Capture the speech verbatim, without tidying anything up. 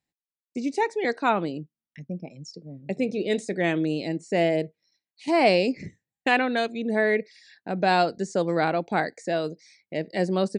Did you text me or call me? I think I Instagrammed. I think you Instagrammed me and said, hey, I don't know if you heard about the Silverado Park. So if, as most